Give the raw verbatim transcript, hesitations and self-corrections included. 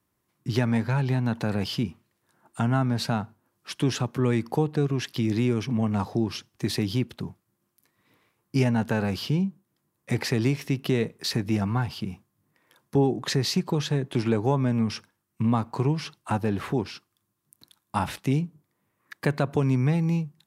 για μεγάλη αναταραχή ανάμεσα στους απλοϊκότερους κυρίως μοναχούς της Αιγύπτου. Η αναταραχή εξελίχθηκε σε διαμάχη που ξεσήκωσε τους λεγόμενους μακρούς αδελφούς. Αυτοί, καταπονημένοι